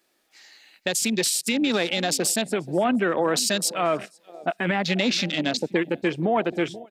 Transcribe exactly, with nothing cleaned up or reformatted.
that seem to stimulate in us a sense of wonder or a sense of uh, imagination in us, that, there, that there's more, that there's